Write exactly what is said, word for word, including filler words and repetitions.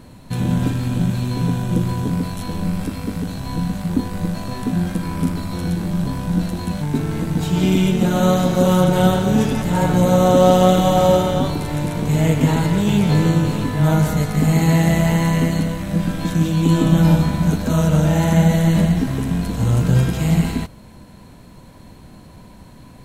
지나가는 타고 대감이乗せて君のところへ